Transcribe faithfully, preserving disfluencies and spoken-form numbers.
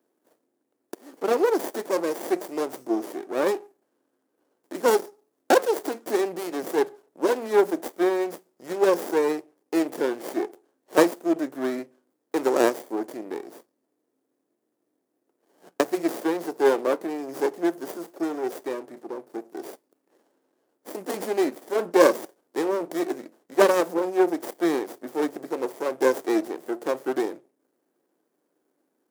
But I want to stick on that six months bullshit, right? Because I just took to Indeed and said, one year of experience, U S A, internship, high school degree in the last fourteen days. I think it's strange that they're a marketing executive. This is clearly a scam. People don't click this. Some things you need. Front desk. They won't get, you got to have one year of experience before you can become a front desk agent. They're Comfort Inn.